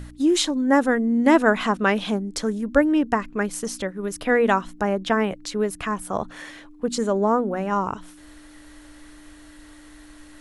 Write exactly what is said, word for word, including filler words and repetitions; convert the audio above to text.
You shall never, never have my hand till you bring me back my sister who was carried off by a giant to his castle, which is a long way off."